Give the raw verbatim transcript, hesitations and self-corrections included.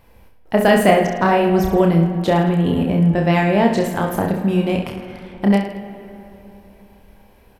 As I said, I was born in Germany, in Bavaria, just outside of Munich, and then